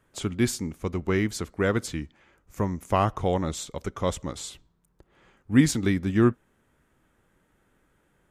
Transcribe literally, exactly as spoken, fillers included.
to listen for the waves of gravity from far corners of the cosmos. Recently, the European